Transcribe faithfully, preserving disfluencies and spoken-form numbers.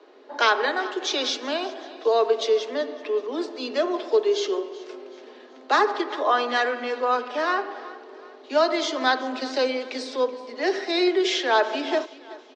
قبلا هم تو چشمه، تو آب چشمه تو روز دیده بود خودشو. بعد که تو آینه رو نگاه کرد یادش اومد اون کسایی که صبح دیده خیلی شبیه